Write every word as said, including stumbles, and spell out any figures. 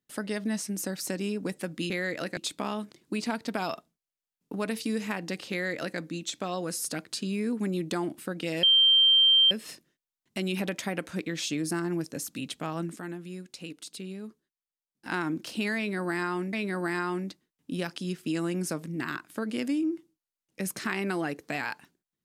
forgiveness in Surf City with the beach, like a beach ball. We talked about what if you had to carry, like a beach ball was stuck to you when you don't forgive and you had to try to put your shoes on with this beach ball in front of you, taped to you. Um, carrying around, carrying around yucky feelings of not forgiving is kind of like that.